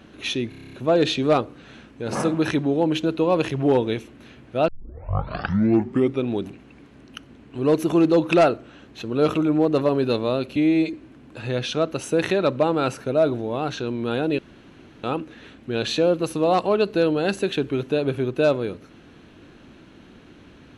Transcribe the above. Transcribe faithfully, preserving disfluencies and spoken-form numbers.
שיקבע ישיבה יעסוק בחיבורו משנה תורה וחיבור עורף, ואז על פי התלמוד. ולא צריכו לדאוג כלל שהם לא יוכלו ללמוד דבר מדבר, כי הישרת השכל הבא מההשכלה הגבוהה, אשר היה נראה, מיישר את הסברה עוד יותר מהעסק של פרטי, בפרטי הוויות.